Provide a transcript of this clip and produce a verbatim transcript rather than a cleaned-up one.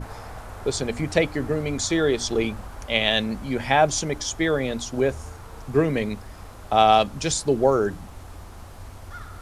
Listen, if you take your grooming seriously and you have some experience with grooming, uh, just the word